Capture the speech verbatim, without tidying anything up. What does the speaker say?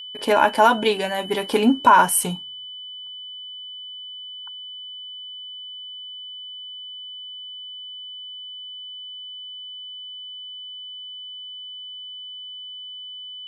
aquela, aquela briga, né? Vira aquele impasse.